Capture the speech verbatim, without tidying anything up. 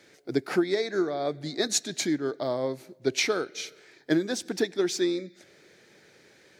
the creator of, the institutor of the church. And in this particular scene,